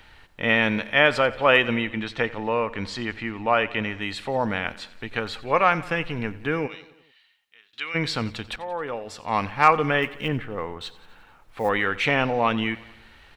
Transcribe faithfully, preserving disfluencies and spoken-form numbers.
And as I play them, you can just take a look and see if you like any of these formats, because what I'm thinking of doing is doing some tutorials on how to make intros for your channel on YouTube.